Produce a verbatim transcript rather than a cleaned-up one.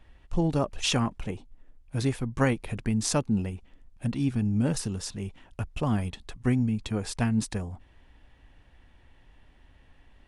pulled up sharply, as if a brake had been suddenly, and even mercilessly, applied to bring me to a standstill.